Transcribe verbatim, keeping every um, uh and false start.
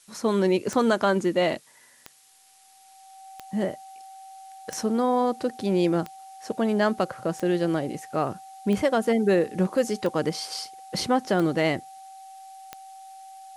そんなにそんな感じで、でその時に、ま、そこに何泊かするじゃないですか。店が全部ろくじとかでし閉まっちゃうので